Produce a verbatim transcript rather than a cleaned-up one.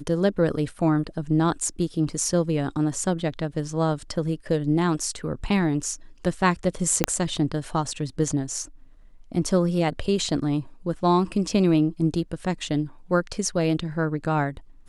deliberately formed of not speaking to Sylvia on the subject of his love till he could announce to her parents the fact of his succession to Foster's business, until he had patiently, with long continuing and deep affection, worked his way into her regard.